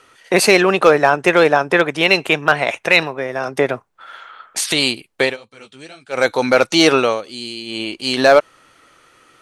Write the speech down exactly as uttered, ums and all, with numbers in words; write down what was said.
Ese es el único delantero delantero que tienen que es más extremo que delantero. Sí, pero, pero tuvieron que reconvertirlo y, y la verdad